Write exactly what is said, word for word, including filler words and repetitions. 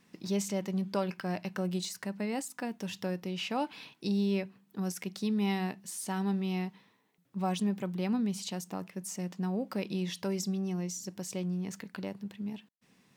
Если это не только экологическая повестка, то что это еще? И вот с какими самыми важными проблемами сейчас сталкивается эта наука, и что изменилось за последние несколько лет, например?